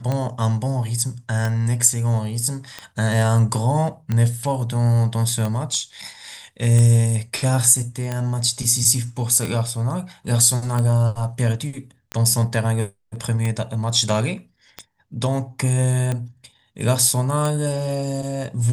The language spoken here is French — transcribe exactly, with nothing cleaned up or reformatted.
bon, un bon rythme, un excellent rythme, un, un grand effort dans, dans ce match. Et- car c'était un match décisif pour ce- l'Arsenal. L'Arsenal a a perdu dans son terrain le premier da- match d'aller. Donc, euh, l'Arsenal euh,